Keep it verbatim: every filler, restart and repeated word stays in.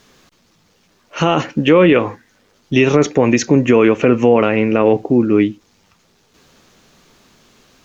Ha, ĝojo! li respondis kun ĝojo fervora en la okuloj.